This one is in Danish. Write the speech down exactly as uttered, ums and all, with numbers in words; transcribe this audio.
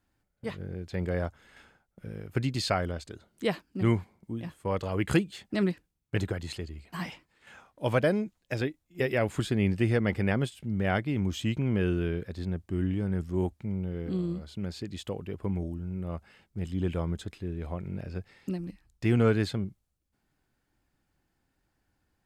ja. øh, tænker jeg. Øh, fordi de sejler afsted. Ja, nu ud ja. for at drage i krig. Nemlig. Men det gør de slet ikke. Nej. Og hvordan, altså, jeg, jeg er jo fuldstændig enig i det her, man kan nærmest mærke i musikken med, at det sådan er bølgerne, vuggen, øh, mm. og sådan man ser, de står der på molen, og med et lille lommetørklæde i hånden. Altså, nemlig. Det er jo noget af det, som